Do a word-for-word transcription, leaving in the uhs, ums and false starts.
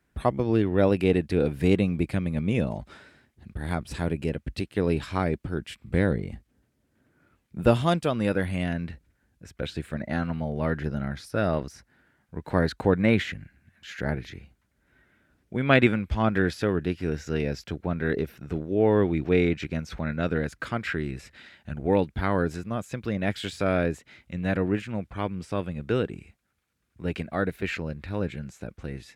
probably relegated to evading becoming a meal, and perhaps how to get a particularly high-perched berry. The hunt, on the other hand, especially for an animal larger than ourselves, requires coordination and strategy. We might even ponder so ridiculously as to wonder if the war we wage against one another as countries and world powers is not simply an exercise in that original problem-solving ability, like an artificial intelligence that plays